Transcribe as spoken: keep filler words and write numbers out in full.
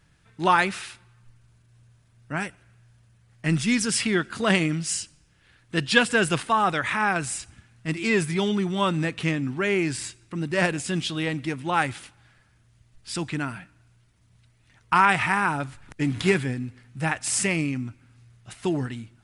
life, right? And Jesus here claims that just as the Father has and is the only one that can raise from the dead, essentially, and give life, so can I. I have been given that same authority